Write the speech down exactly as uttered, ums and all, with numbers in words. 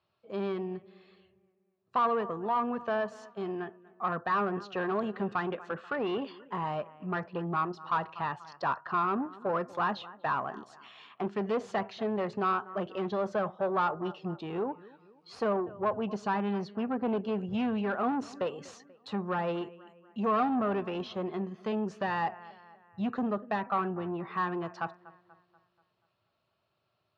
in follow it along with us in our balance journal. You can find it for free at marketingmomspodcast.com forward slash balance. And for this section, there's not, like Angela said, a whole lot we can do. So what we decided is we were going to give you your own space to write your own motivation and the things that you can look back on when you're having a tough time.